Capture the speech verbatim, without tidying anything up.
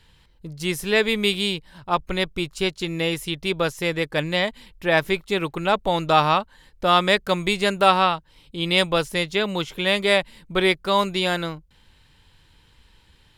जिसलै बी मिगी अपने पिच्छें चेन्नई सिटी बस्सें दे कन्नै ट्रैफिक च रुकना पौंदा हा तां में कंबी जंदा हा। इ'नें बस्सें च मुश्कलें गै ब्रेकां होंदियां न।